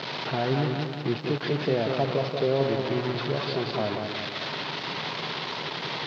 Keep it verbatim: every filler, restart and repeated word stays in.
Heim est secrétaire rapporteur du territoire central.